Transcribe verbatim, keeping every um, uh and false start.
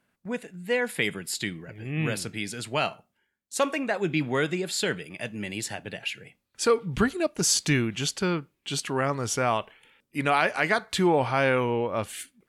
with their favorite stew re- mm. recipes as well. Something that would be worthy of serving at Minnie's Haberdashery. So bringing up the stew, just to just to round this out, you know, I, I got to Ohio a f-